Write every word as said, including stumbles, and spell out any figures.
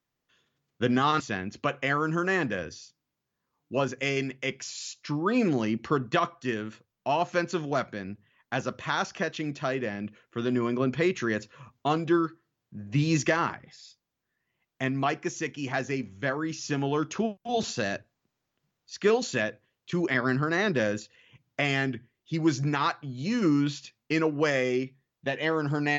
the nonsense, but Aaron Hernandez was an extremely productive offensive weapon as a pass-catching tight end for the New England Patriots under these guys. And Mike Gesicki has a very similar tool set, skill set to Aaron Hernandez, and he was not used in a way that Aaron Hernandez